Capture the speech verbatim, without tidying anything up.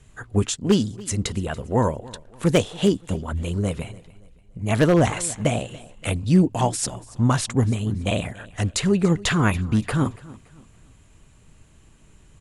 which leads into the other world, for they hate the one they live in. Nevertheless, they, and you also, must remain there until your time be come.